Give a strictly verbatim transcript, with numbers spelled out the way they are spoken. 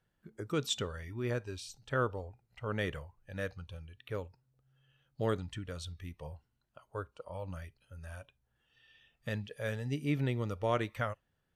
A good story. We had this terrible tornado in Edmonton. It killed more than two dozen people. I worked all night on that. And, and in the evening when the body count